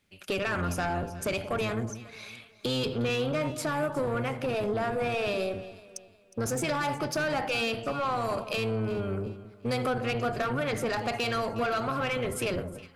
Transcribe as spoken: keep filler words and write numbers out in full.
K-drama, o sea, series coreanas. Y me he enganchado con una que es la de, no sé si las has escuchado, la que es como en, nos reencontramos en el cielo hasta que nos volvamos a ver en el cielo.